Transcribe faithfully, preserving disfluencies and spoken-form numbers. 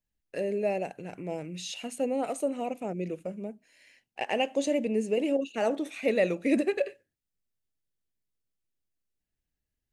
لا لا لا، ما مش حاسه ان انا اصلا هعرف اعمله، فاهمه؟ انا الكشري بالنسبه لي هو حلاوته في حلله كده.